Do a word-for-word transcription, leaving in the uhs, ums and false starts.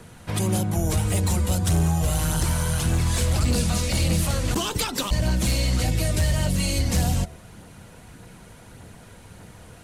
Tu la bua è colpa tua. Quando i bambini fanno oh, che meraviglia, che meraviglia.